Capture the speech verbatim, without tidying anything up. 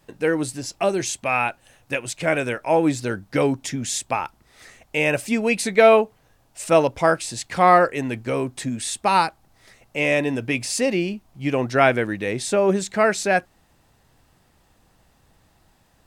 there was this other spot that was kind of their always their go-to spot. And a few weeks ago, fella parks his car in the go-to spot. And in the big city, you don't drive every day. So his car sat